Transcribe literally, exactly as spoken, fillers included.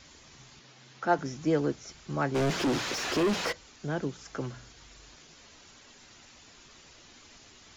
Как сделать маленький скейт на русском?